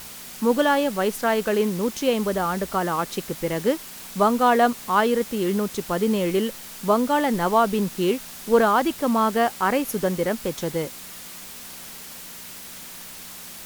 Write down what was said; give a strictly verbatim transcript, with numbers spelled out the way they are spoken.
முகலாய வைஸ்ராய்களின் நூற்றி ஐம்பது ஆண்டுகால ஆட்சிக்குப் பிறகு, வங்காளம் ஆயிரத்தி எழுநூற்றி பதினேழில் வங்காள நவாபின் கீழ் ஒரு ஆதிக்கமாக அரை சுதந்திரம் பெற்றது.